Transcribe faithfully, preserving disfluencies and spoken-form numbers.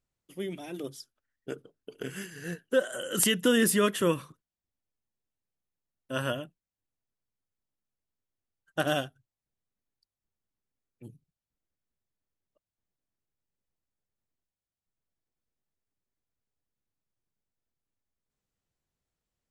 Muy malos. ciento dieciocho. Ajá. Ajá.